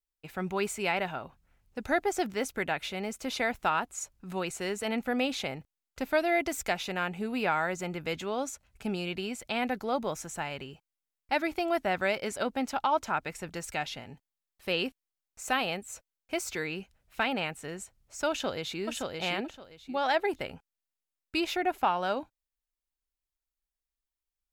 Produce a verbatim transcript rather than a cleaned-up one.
from Boise, Idaho. The purpose of this production is to share thoughts, voices, and information to further a discussion on who we are as individuals, communities, and a global society. Everything with Everett is open to all topics of discussion: faith, science, history, finances, social issues, social issues and, social issues. well, everything. Be sure to follow,